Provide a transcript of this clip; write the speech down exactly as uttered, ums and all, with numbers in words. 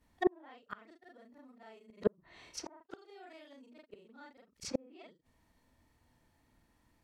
അടുത്ത ബന്ധമുണ്ടായിരുന്നിട്ടും ശത്രുതയോടെയുള്ള നിന്റെ പെരുമാറ്റം ശരിയല്ല.